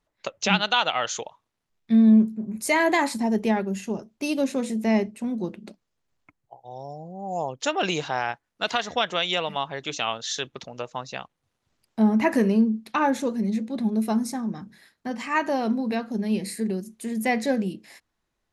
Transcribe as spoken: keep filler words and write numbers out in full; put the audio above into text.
加拿大的二硕。嗯，加拿大是他的第二个硕，第一个硕是在中国读的。哦，这么厉害？那他是换专业了吗？还是就想试不同的方向？嗯，他肯定二硕肯定是不同的方向嘛。那他的目标可能也是留，就是在这里